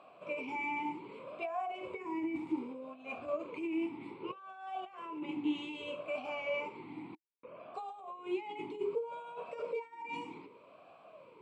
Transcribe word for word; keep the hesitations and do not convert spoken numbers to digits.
हैं प्यारे प्यारे फूल गुथे माला में एक है कोयल की कूक प्यारे